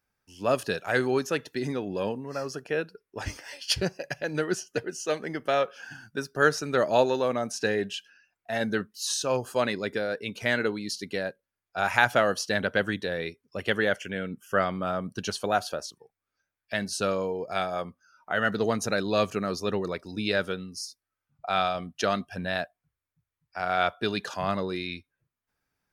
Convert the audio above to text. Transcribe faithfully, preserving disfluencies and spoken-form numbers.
Loved it. I always liked being alone when I was a kid. Like, and there was there was something about this person. They're all alone on stage, and they're so funny. Like uh, in Canada, we used to get a half hour of stand up every day, like every afternoon, from um, the Just for Laughs festival. And so um, I remember the ones that I loved when I was little were like Lee Evans, um, John Panette, uh, Billy Connolly.